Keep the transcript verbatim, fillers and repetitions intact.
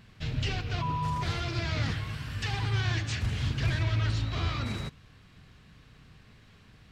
Get the f*** out of there! Damn it! Can anyone respond?